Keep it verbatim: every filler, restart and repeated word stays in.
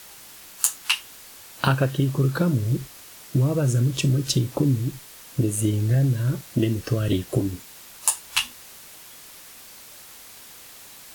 akakiikuru kamwe wabazamu kimwe ky'ikumi nizingana n'emitwaro ikumi.